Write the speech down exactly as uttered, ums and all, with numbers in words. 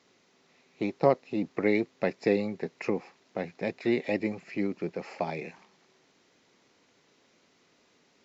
He thought he brave by saying the truth, but actually adding fuel to the fire.